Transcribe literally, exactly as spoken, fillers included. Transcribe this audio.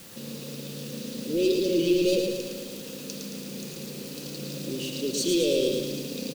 Regular unit, as you can see, a